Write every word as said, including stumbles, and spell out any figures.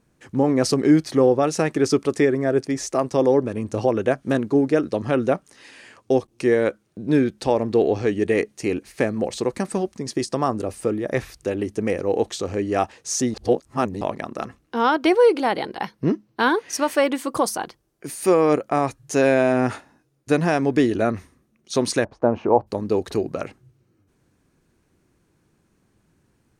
Många som utlovar säkerhetsuppdateringar ett visst antal år men inte håller det. Men Google, de höll det. Och eh, nu tar de då och höjer det till fem år. Så då kan förhoppningsvis de andra följa efter lite mer och också höja sidoantaganden. Ja, det var ju glädjande. Mm. Ja, så varför är du förkrossad? För att eh, den här mobilen som släpps den tjugoåttonde oktober.